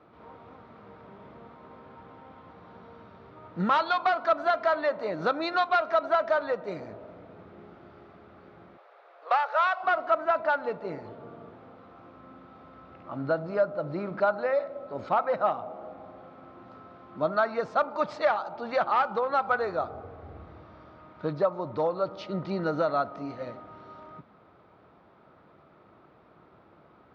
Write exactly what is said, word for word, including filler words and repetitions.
मालों पर कब्जा कर लेते हैं, जमीनों पर कब्जा कर लेते हैं, बागात पर कब्जा कर लेते हैं। हमदर्दियाँ तब्दील कर ले तो फाबिहा, वरना ये सब कुछ से तुझे हाथ धोना पड़ेगा। फिर जब वो दौलत छिनती नजर आती है,